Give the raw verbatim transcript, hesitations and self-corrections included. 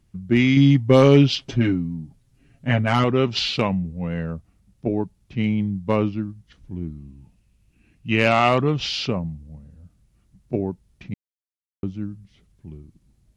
bee buzzed too, and out of somewhere fourteen buzzards flew. Yeah, out of somewhere fourteen buzzards flew.